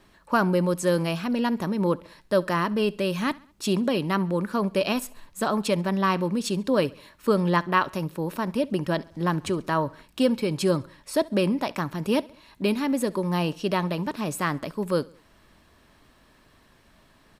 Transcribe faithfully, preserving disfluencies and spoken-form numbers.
Khoảng mười một giờ ngày hai mươi lăm tháng mười một, tàu cá B T H chín bảy năm bốn không T S do ông Trần Văn Lai, bốn mươi chín tuổi, phường Lạc Đạo, thành phố Phan Thiết, Bình Thuận làm chủ tàu kiêm thuyền trưởng xuất bến tại cảng Phan Thiết. Đến hai mươi giờ cùng ngày, khi đang đánh bắt hải sản tại khu vực